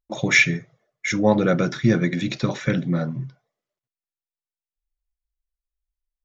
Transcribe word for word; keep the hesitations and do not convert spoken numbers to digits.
Crochet, jouant de la batterie avec Victor Feldman.